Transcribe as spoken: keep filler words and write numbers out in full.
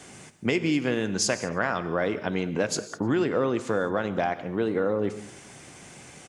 maybe even in the second round, right? I mean, that's really early for a running back and really early